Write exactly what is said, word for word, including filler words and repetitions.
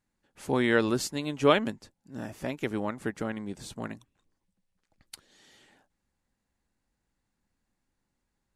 for your listening enjoyment. And I thank everyone for joining me this morning.